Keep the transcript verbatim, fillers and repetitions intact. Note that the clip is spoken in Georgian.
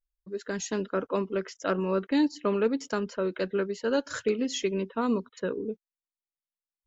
ნაგებობისგან შემდგარ კომპლექსს წარმოადგენს, რომლებიც დამცავი კედლებისა და თხრილის შიგნითაა მოქცეული.